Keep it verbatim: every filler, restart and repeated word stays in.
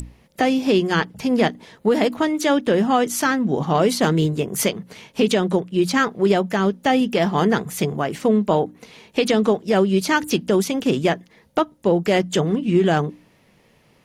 低氣壓聽日會喺昆州對開珊瑚海上面形成，氣象局預測會有較低嘅可能成為風暴。氣象局又預測直到星期日北部嘅總雨量